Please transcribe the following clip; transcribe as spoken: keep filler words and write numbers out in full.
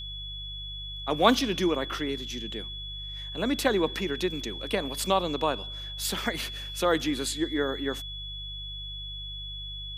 I want you to do what I created you to do. And let me tell you what Peter didn't do. Again, what's not in the Bible. Sorry, sorry, Jesus, you're, you're, you're